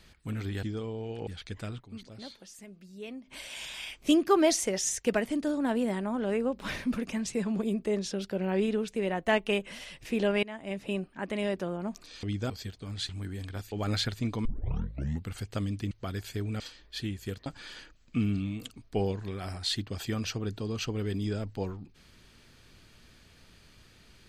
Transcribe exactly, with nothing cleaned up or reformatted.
Buenos días, ¿qué tal? ¿Cómo estás? Bueno, pues bien. Cinco meses, que parecen toda una vida, ¿no? Lo digo porque han sido muy intensos. Coronavirus, ciberataque, Filomena, en fin, ha tenido de todo, ¿no? Vida, cierto, han sido muy bien, gracias. Van a ser cinco meses, muy perfectamente, parece una... Sí, cierta, mm, por la situación, sobre todo, sobrevenida por...